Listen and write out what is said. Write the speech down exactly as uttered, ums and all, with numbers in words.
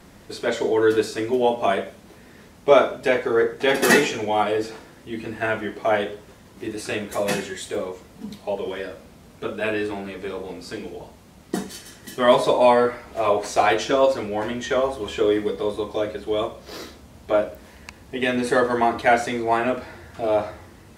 the special order, this single wall pipe. But decora decoration wise, you can have your pipe be the same color as your stove all the way up. But that is only available in the single wall. There also are uh, side shelves and warming shelves. We'll show you what those look like as well. But again, this is our Vermont Castings lineup. Uh,